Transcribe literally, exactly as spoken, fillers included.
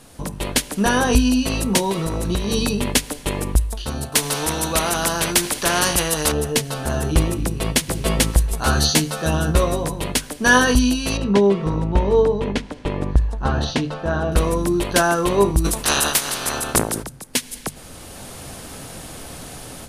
ないものに希望は歌えない。明日のないものも明日の歌を歌う。